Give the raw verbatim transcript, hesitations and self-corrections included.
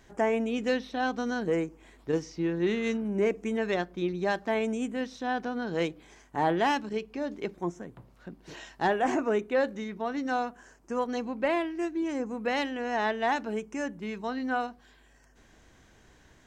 T'as nid de chardonneret, dessus une épine verte, il y a un nid de chardonneret, à l'abricote et français, à l'abricote du vent du Nord. Tournez-vous belle, virez-vous belle, à l'abricote du vent du Nord.